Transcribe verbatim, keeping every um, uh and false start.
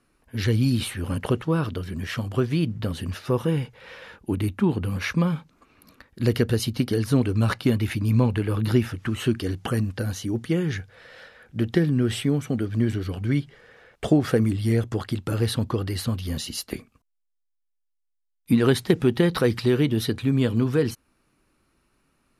jaillit sur un trottoir, dans une chambre vide, dans une forêt, au détour d'un chemin, la capacité qu'elles ont de marquer indéfiniment de leurs griffes tous ceux qu'elles prennent ainsi au piège, de telles notions sont devenues aujourd'hui trop familières pour qu'il paraisse encore décent d'y insister. Il restait peut-être à éclairer de cette lumière nouvelle